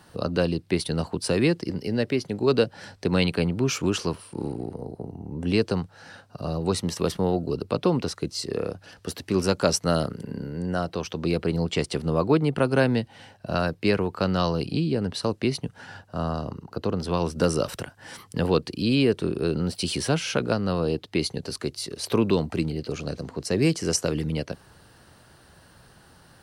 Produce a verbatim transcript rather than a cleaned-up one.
отдали песню на худсовет, и, и на песню года «Ты моя никогда не будешь» вышла в, в, летом восемьдесят восьмого года. Потом, так сказать, поступил заказ на, на то, чтобы я принял участие в новогодней программе Первого канала, и я написал песню, которая называлась «До завтра». Вот. И эту, на стихи Саши Шаганова эту песню, так сказать, с трудом приняли тоже на этом худсовете, заставили меня там